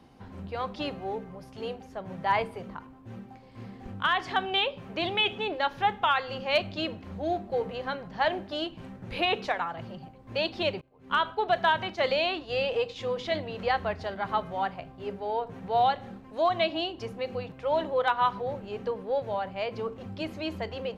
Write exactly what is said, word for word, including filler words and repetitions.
क्योंकि वो मुस्लिम समुदाय से था। आज हमने दिल में इतनी नफरत पाल ली है कि भूख को भी हम धर्म की भेंट चढ़ा रहे हैं। देखिए रिपोर्ट। आपको बताते चले, ये एक सोशल मीडिया पर चल रहा वॉर है। ये वो वॉर वो नहीं जिसमें कोई ट्रोल हो रहा हो, ये तो वो वॉर है जो इक्कीसवीं सदी में